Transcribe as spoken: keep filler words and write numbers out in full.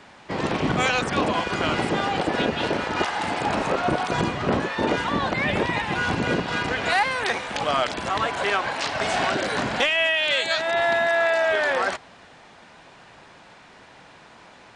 Alright, let's go home. Hey! Hold on. I like him. Hey! Hey!